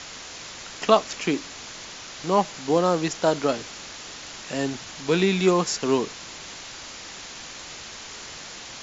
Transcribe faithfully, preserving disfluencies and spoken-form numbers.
Clarke Street, North Buona Vista Drive, and Belilios Road.